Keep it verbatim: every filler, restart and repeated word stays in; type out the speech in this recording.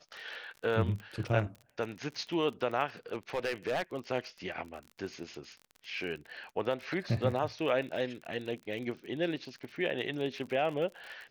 Ähm, Mhm, total. dann dann sitzt du danach, äh, vor deinem Werk und sagst: „Ja, Mann, das ist es. Schön.“ Und dann fühlst dann hast du ein ein ein ein Gef innerliches Gefühl, eine innerliche Wärme,